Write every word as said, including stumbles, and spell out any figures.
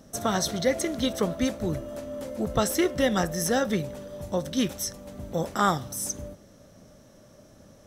As far as rejecting gifts from people who perceive them as deserving of gifts or alms.